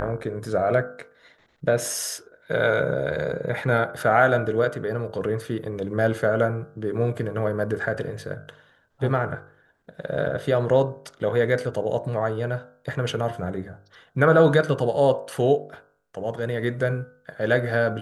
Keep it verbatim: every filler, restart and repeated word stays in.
ممكن تزعلك، بس آه، احنا في عالم دلوقتي بقينا مقرين فيه ان المال فعلا ب- ممكن ان هو يمدد حياة الانسان. اه. بمعنى آه، في امراض لو هي جات لطبقات معينة احنا مش هنعرف نعالجها، انما لو جات لطبقات فوق، طبقات غنية جدا، علاجها